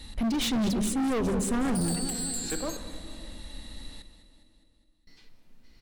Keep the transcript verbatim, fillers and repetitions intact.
Conditions with seals and signed. C'est pas